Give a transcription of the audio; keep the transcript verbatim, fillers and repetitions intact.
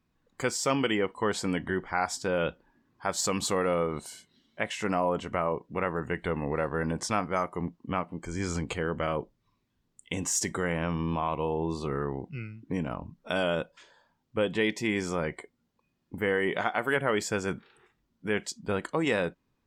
because somebody, of course, in the group has to have some sort of extra knowledge about whatever victim or whatever, and it's not Malcolm Malcolm because he doesn't care about Instagram models or mm. you know uh but J T's like very I, I forget how he says it. They're, t- they're like, oh yeah,